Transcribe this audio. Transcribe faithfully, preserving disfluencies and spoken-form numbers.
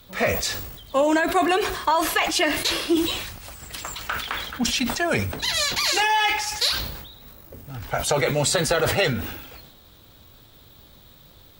Pet? Oh, no problem. I'll fetch her. What's she doing? Next! Perhaps I'll get more sense out of him.